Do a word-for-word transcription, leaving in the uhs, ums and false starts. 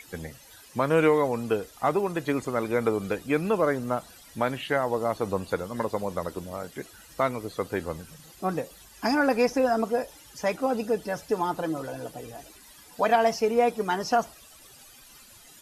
പിന്നെ മനോരോഗമുണ്ട്, അതുകൊണ്ട് ചികിത്സ നൽകേണ്ടതുണ്ട് എന്ന് പറയുന്ന മനുഷ്യാവകാശ ധ്വംസനം നമ്മുടെ സമൂഹത്തിൽ നടക്കുന്നതായിട്ട് താങ്കൾക്ക് ശ്രദ്ധയിൽ വന്നിട്ടുണ്ട്? ഉണ്ട്. അങ്ങനെയുള്ള കേസുകൾ നമുക്ക് സൈക്കോളജിക്കൽ ടെസ്റ്റ് മാത്രമേ ഉള്ളൂ അതിനുള്ള പരിഹാരം. ഒരാളെ ശരിയാക്കി മനഃശാസ്ത്ര